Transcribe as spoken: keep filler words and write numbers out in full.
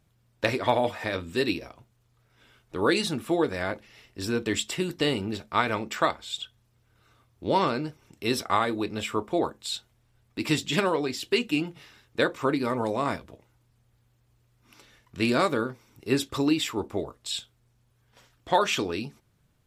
They all have video. The reason for that is that there's two things I don't trust. One is eyewitness reports, because generally speaking, they're pretty unreliable. The other is police reports. Partially,